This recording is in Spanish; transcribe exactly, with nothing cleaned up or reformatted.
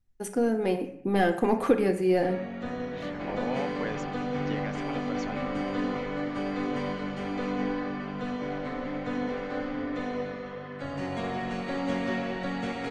Esas cosas me, me dan como curiosidad. Oh, pues llegaste con la persona.